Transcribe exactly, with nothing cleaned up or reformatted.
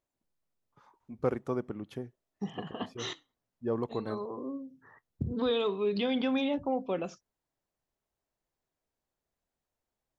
Un perrito de peluche, lo que pusieron. Y hablo con él. No. Bueno, pues yo, yo me iría como por las